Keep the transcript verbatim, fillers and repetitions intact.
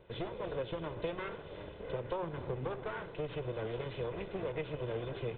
Con relación a un tema que a todos nos convoca, que es el de la violencia doméstica, que es el de la violencia